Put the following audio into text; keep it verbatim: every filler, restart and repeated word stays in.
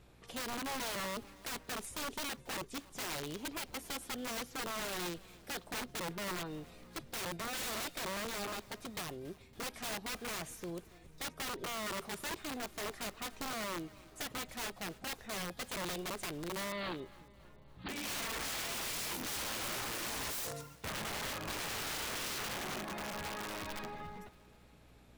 เข็มหนึ่งการเป็นสิ่งที่รบกวนจิตใจให้ให้ประชาชนน้อยส่วนใหญ่เกิดความเป็นห่วงที่ต่อด้วยและการนำในปัจจุบันในข่าวฮอตล่าสุดและก่อนอื่นขอเส้นทางรับฟังข่าวภาคที่หนึ่งจากในข่าวของพวกเขาประจำเดือนวันจันทร์นี้นั่น